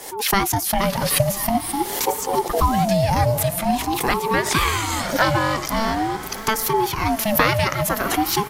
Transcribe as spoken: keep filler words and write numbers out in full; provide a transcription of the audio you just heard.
Ich weiß, das vielleicht aus ein bisschen oldie irgendwie fühle ich mich manchmal. Aber ähm, das finde ich irgendwie, weil wir einfach auch nicht